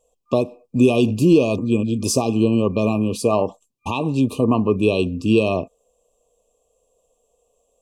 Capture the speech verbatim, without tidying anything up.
But the idea, you know, you decide you're going to go bet on yourself. How did you come up with the idea?